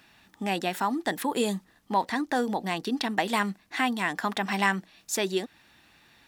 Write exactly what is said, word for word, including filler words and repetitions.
Ngày giải phóng tỉnh Phú Yên, một tháng tư một nghìn chín trăm bảy mươi lăm đến hai nghìn không trăm hai mươi lăm sẽ diễn